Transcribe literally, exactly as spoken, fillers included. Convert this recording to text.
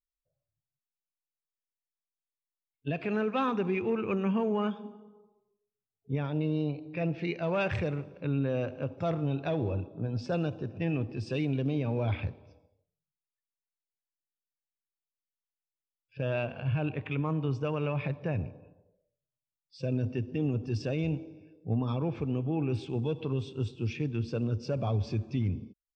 لكن البعض بيقول إن هو يعني كان في أواخر القرن الأول من سنة اثنين وتسعين لمية وواحد. فهل إكليماندوس ده ولا واحد تاني؟ سنة اثنين وتسعين، ومعروف إن بولس وبطرس استشهدوا سنة سبعة وستين.